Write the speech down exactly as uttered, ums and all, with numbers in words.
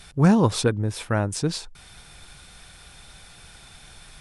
"Well," said Miss Frances,